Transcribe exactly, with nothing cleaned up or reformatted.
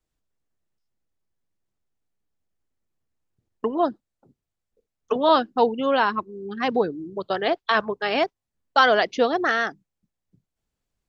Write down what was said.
Đúng rồi, đúng rồi, hầu như là học hai buổi một tuần hết, à một ngày hết, toàn ở lại trường hết mà.